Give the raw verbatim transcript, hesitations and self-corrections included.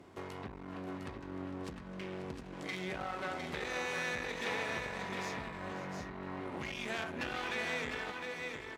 We are not beggars. We have no name.